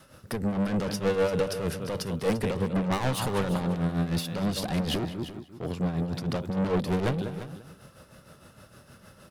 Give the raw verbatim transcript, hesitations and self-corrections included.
Op het moment dat we, dat, we, dat we denken dat het normaal is geworden, dan is, dan is het einde zoek. Volgens mij moeten we dat nooit willen.